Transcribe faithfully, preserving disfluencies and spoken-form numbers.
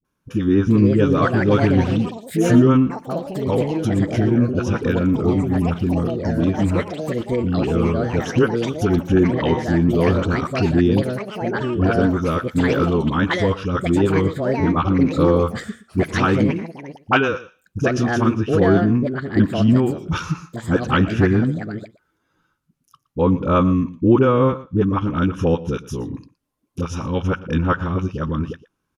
gewesen, wie er sagt, er sollte Regie führen, auch zu dem Film. Das hat er dann irgendwie, nachdem er gelesen hat, wie äh, das Skript zu dem Film aussehen soll, hat er abgelehnt und hat dann gesagt, nee, also mein Vorschlag wäre, wir machen, äh, wir zeigen alle sechsundzwanzig Folgen im Kino als ein Film und ähm, oder wir machen eine Fortsetzung. Das darauf hat N H K sich aber nicht